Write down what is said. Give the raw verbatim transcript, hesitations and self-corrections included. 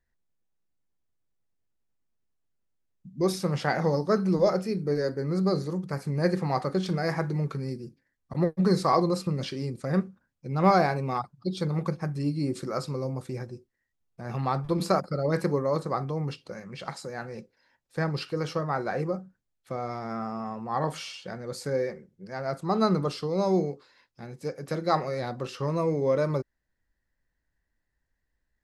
بص مش عارف هو لغايه دلوقتي ب- بالنسبه للظروف بتاعت النادي، فما اعتقدش ان اي حد ممكن يجي، او ممكن يصعدوا ناس من الناشئين، فاهم؟ انما يعني ما اعتقدش ان ممكن حد يجي في الازمه اللي هم فيها دي. يعني هم عندهم سقف رواتب، والرواتب عندهم مش مش احسن يعني، فيها مشكله شويه مع اللعيبه. فما اعرفش يعني، بس يعني اتمنى ان برشلونه و يعني ت- ترجع يعني برشلونه وريال